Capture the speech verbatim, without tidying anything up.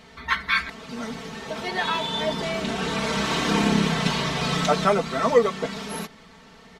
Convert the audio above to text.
तो फिर आप ऐसे अच्छा लगता है ना गोलगप्पे।